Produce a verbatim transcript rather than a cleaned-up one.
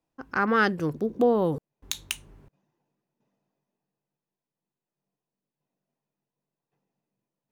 A máa dùn púpọ̀.